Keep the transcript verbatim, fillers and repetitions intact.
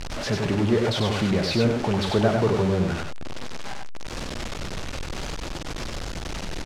se atribuye a su afiliación con la escuela borgoñona.